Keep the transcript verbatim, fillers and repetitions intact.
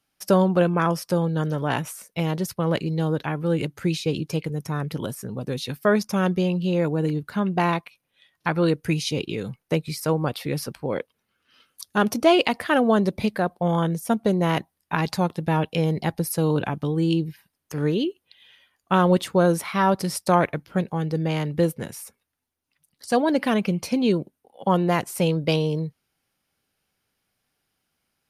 milestone, but a milestone nonetheless. And I just want to let you know that I really appreciate you taking the time to listen, whether it's your first time being here, whether you've come back. I really appreciate you. Thank you so much for your support. Um, today, I kind of wanted to pick up on something that I talked about in episode, I believe, three, uh, which was how to start a print-on-demand business. So I want to kind of continue on that same vein